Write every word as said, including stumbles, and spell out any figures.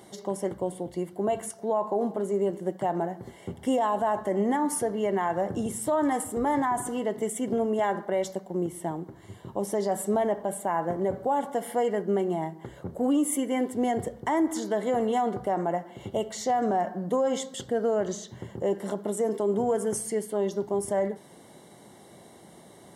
Este Conselho Consultivo, como é que se coloca um Presidente da Câmara que à data não sabia nada e só na semana a seguir a ter sido nomeado para esta comissão, ou seja, a semana passada, na quarta-feira de manhã, coincidentemente antes da reunião de Câmara, é que chama dois pescadores eh, que representam duas associações do Conselho.